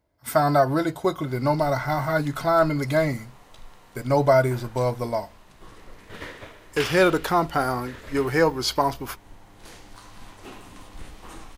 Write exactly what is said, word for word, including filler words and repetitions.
I found out really quickly that no matter how high you climb in the game, that nobody is above the law. As head of the compound, you're held responsible for